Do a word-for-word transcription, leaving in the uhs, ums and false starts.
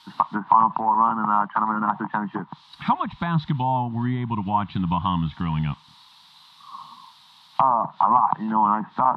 the Final Four run and uh, trying to win a national championship. How much basketball were you able to watch in the Bahamas growing up? Uh, a lot. You know, when I start,